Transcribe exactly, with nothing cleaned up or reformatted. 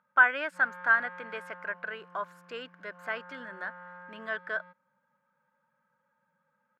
പഴയ സംസ്ഥാനത്തിന്റെ secretary of state വെബ്സൈറ്റിൽ നിന്ന് നിങ്ങൾക്ക്